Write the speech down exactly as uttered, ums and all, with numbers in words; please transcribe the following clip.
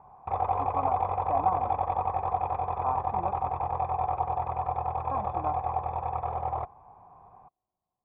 就说呢，在那里他进了土，但是呢，